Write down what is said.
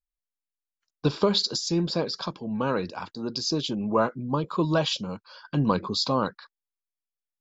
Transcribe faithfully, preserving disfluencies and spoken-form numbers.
The first same-sex couple married after the decision were Michael Leshner and Michael Stark.